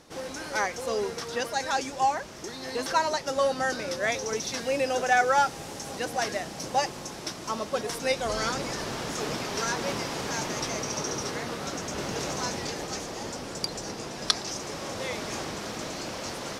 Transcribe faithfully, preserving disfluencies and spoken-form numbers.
All right, so just like how you are, just kind of like the Little Mermaid, right? Where she's leaning over that rock, just like that. But I'm gonna put the snake around you so we can grab it and have that head over, right? Just like that. There you go.